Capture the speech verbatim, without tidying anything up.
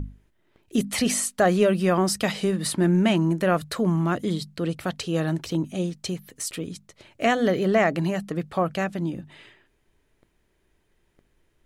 I trista georgianska hus med mängder av tomma ytor i kvarteren kring eighteenth Street eller i lägenheter vid Park Avenue.